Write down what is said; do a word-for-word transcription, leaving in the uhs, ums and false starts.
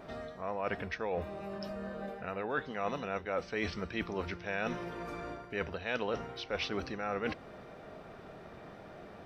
Well, out of control. Now they're working on them, and I've got faith in the people of Japan to be able to handle it, especially with the amount of interest.